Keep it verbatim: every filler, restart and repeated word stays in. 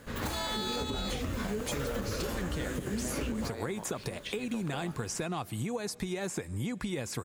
Rates up to eighty-nine percent off U S P S and U P S